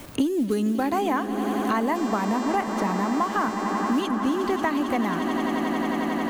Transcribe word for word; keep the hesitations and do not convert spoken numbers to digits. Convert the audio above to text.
ᱤᱧ ᱵᱟᱹᱧ ᱵᱟᱲᱟᱭᱟ ᱟᱞᱟᱝ ᱵᱟᱱᱟ ᱦᱚᱲᱟᱜ ᱡᱟᱱᱟᱢ ᱢᱟᱦᱟ ᱢᱤᱫ ᱫᱤᱱ ᱨᱮ ᱛᱟᱦᱮᱸ ᱠᱟᱱᱟ ᱾